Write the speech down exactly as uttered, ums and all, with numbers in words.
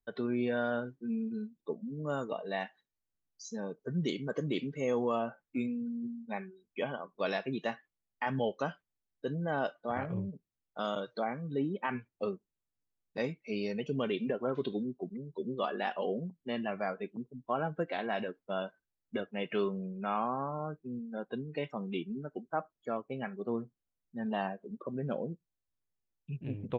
Và tôi ờ, cũng ờ, gọi là ờ, tính điểm mà tính điểm theo ờ, chuyên ngành chỗ đó gọi là cái gì ta, a một á, tính ờ, À, ừ. toán ờ, toán lý Anh. Ừ, đấy thì nói chung là điểm đợt đó của tôi cũng cũng cũng gọi là ổn, nên là vào thì cũng không khó lắm, với cả là đợt ờ, đợt này trường nó ờ, tính cái phần điểm nó cũng thấp cho cái ngành của tôi, nên là cũng không đến nổi. Ừ,